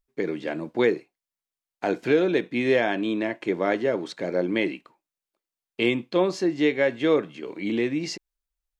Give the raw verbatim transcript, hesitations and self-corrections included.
pero ya no puede. Alfredo le pide a Anina que vaya a buscar al médico. Entonces llega Giorgio y le dice